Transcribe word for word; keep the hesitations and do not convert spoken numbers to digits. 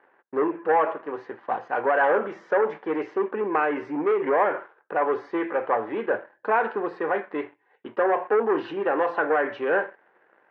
Não importa o que você faça. Agora, a ambição de querer sempre mais e melhor para você, para a tua vida, claro que você vai ter. Então, a Pombogira, a nossa guardiã,